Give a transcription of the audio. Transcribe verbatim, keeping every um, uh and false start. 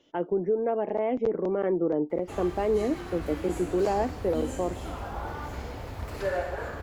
El conjunt navarrès hi roman durant tres campanyes sense ser titular, però amb força.